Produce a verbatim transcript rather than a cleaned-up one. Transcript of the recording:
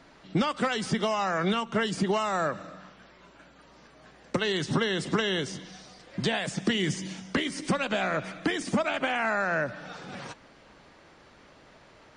No crazy girl, no crazy girl. Please, please, please. Yes, peace. Peace forever. Peace forever.